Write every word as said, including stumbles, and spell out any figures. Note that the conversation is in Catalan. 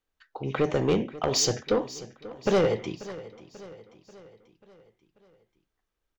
concretament el sector preètic.